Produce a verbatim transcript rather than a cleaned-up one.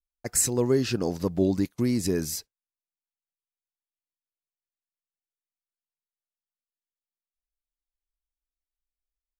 Acceleration of the ball decreases.